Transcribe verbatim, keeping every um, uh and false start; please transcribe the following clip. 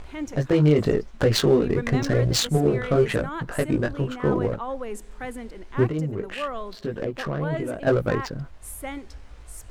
As they neared it, they saw that it contained a small enclosure of heavy metal scrollwork, within which stood a triangular elevator.